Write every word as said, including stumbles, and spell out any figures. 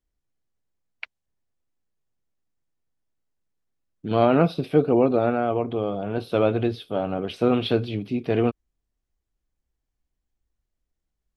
ما هو نفس الفكرة برضو، أنا برضو أنا لسه بدرس، فأنا بستخدم شات جي بي تي تقريبا